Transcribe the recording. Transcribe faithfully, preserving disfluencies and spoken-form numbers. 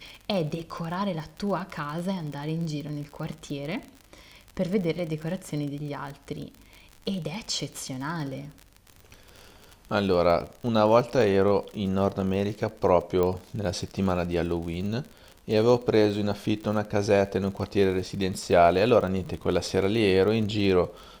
è decorare la tua casa e andare in giro nel quartiere per vedere le decorazioni degli altri, ed è eccezionale. Allora, una volta ero in Nord America proprio nella settimana di Halloween e avevo preso in affitto una casetta in un quartiere residenziale. Allora niente, quella sera lì ero in giro